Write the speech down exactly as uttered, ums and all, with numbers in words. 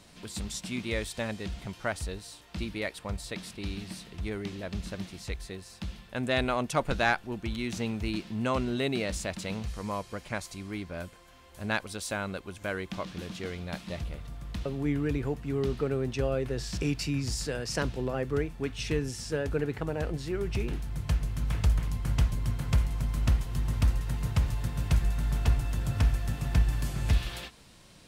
with some studio standard compressors, D B X one sixties, Yuri eleven seventy-sixes. And then on top of that, we'll be using the non-linear setting from our Bricasti Reverb. And that was a sound that was very popular during that decade. We really hope you're going to enjoy this eighties uh, sample library, which is uh, going to be coming out on Zero G.